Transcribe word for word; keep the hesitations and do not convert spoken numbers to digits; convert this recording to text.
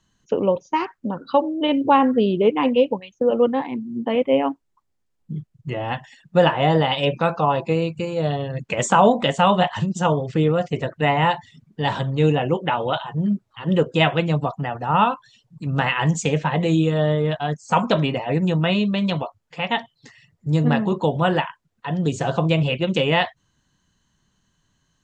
sự lột xác mà không liên quan gì đến anh ấy của ngày xưa luôn đó, em thấy thế không? Dạ, với lại á, là em có coi cái cái ờ, kẻ xấu kẻ xấu về ảnh sau một phim á, thì thật ra á, là hình như là lúc đầu á ảnh ảnh được giao một cái nhân vật nào đó mà ảnh sẽ phải đi ờ, ờ, sống trong địa đạo giống như mấy mấy nhân vật khác á, nhưng mà cuối Ừ. cùng á là ảnh bị sợ không gian hẹp giống chị á.